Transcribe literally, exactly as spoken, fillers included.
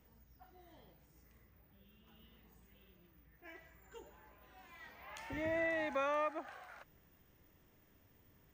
Yay, Bob!